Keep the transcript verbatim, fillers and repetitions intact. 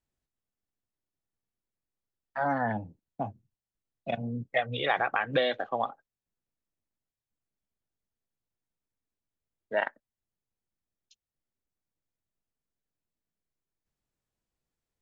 À, à, em em nghĩ là đáp án B phải không ạ? Dạ.